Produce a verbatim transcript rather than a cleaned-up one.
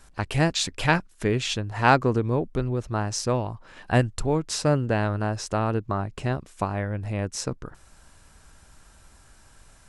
I catch the catfish and haggled him open with my saw, and toward sundown I started my campfire and had supper.